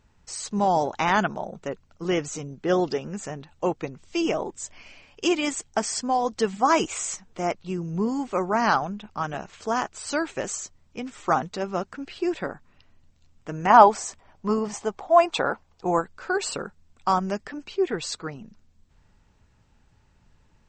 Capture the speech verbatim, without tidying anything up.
small animal that lives in buildings and open fields. It is a small device that you move around on a flat surface in front of a computer. The mouse moves the pointer or cursor on the computer screen.